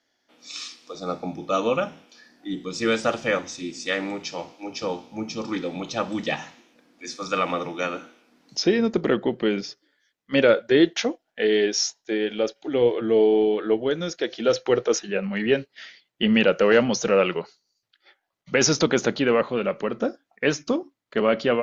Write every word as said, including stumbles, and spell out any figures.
pues en la computadora, y pues sí va a estar feo, sí, sí hay mucho, mucho, mucho ruido, mucha bulla después de la madrugada. Sí, no te preocupes. Mira, de hecho, este, las, lo, lo, lo bueno es que aquí las puertas sellan muy bien. Y mira, te voy a mostrar algo. ¿Ves esto que está aquí debajo de la puerta? Esto que va aquí abajo